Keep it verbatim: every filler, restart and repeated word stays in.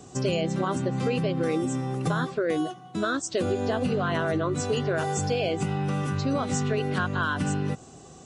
stairs, whilst the three bedrooms, bathroom, master with W I R and ensuite are upstairs. Two off-street car parks.